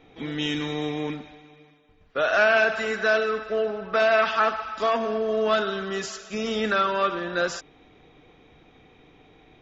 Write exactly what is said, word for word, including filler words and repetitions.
يؤمنون فآت ذا القربى حقه والمسكين وابن السبيل